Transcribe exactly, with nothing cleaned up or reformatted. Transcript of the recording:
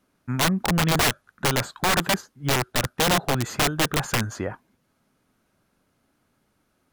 Mancomunidad de Las Hurdes y el partido judicial de Plasencia.